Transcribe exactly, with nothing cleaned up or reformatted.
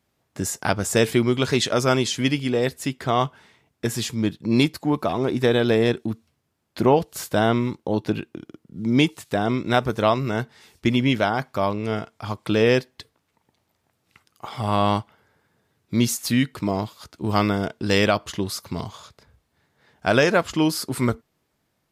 dass eben sehr viel möglich ist. Also hatte ich eine schwierige Lehrzeit gehabt. Es ist mir nicht gut gegangen in dieser Lehre und trotzdem oder mit dem nebendran bin ich meinen Weg gegangen, habe gelernt, habe mein Zeug gemacht und habe einen Lehrabschluss gemacht. Ein Lehrabschluss auf einem